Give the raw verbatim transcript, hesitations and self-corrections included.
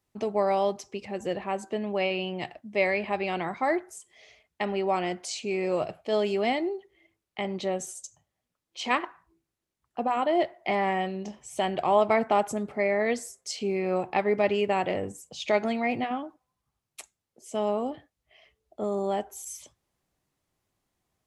the world because it has been weighing very heavy on our hearts, and we wanted to fill you in and just chat about it and send all of our thoughts and prayers to everybody that is struggling right now. So let's